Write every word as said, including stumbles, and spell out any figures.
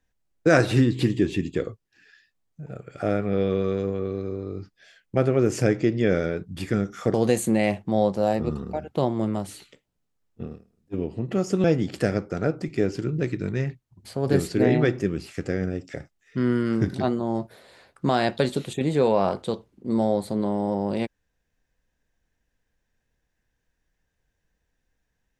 あ、し首里城、首里城。あのーまだまだ再建には時間がかかる。そうですね。もうだいぶかかるうん。と思います。うん。でも本当はその前に行きたかったなって気がするんだけどね。そうででもそれは今すね。言っても仕方がないか。うん。あの、まあ、やっぱりちょっと首里城は、ちょっと、もう、その、